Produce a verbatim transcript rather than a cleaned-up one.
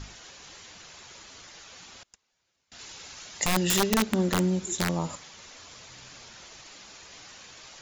как живет магомед салах.